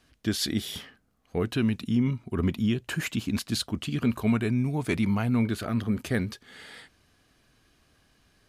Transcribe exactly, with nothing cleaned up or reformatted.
dass ich heute mit ihm oder mit ihr tüchtig ins Diskutieren komme, denn nur wer die Meinung des anderen kennt,